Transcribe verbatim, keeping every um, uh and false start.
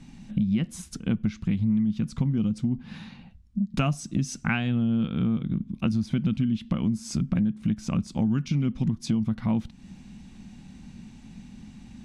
jetzt äh, besprechen, nämlich jetzt kommen wir dazu. Das ist eine, äh, also es wird natürlich bei uns bei Netflix als Original-Produktion verkauft.